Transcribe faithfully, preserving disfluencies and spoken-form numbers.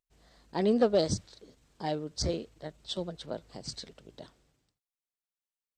And in the West, I would say that so much work has still to be done.